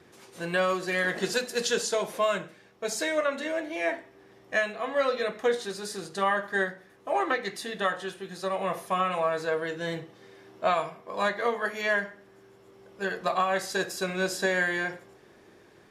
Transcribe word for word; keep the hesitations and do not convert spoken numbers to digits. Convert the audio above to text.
the nose area, because it's, it's just so fun. But see what I'm doing here? And I'm really going to push this. This is darker. I don't want to make it too dark just because I don't want to finalize everything. Uh, like over here, the, the eye sits in this area.